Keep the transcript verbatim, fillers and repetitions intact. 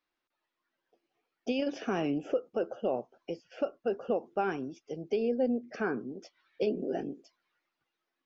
Deal Town Football Club is a football club based in Deal-in-Kent, England.